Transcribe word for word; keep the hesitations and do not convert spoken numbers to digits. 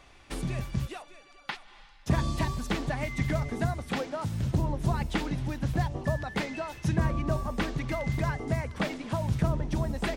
Tap, tap the skins, I hate your girl cause I'm a swinger. Full of fly cuties with a snap on my finger. So now you know I'm good to go. Got mad crazy hoes, come and join the sex.